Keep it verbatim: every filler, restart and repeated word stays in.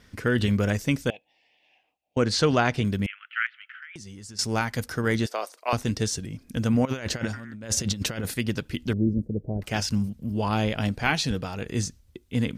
encouraging, but I think that what is so lacking to me and what drives me crazy is this lack of courageous authenticity. And the more that I try to hone the message and try to figure the the reason for the podcast and why I'm passionate about it is, and it